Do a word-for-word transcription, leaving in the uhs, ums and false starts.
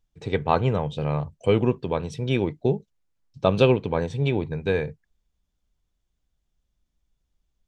되게 많이 나오잖아. 걸그룹도 많이 생기고 있고 남자 그룹도 많이 생기고 있는데